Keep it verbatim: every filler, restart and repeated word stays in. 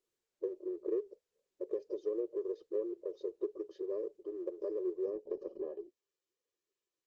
En concret, aquesta zona correspon al sector proximal d'un ventall al·luvial quaternari.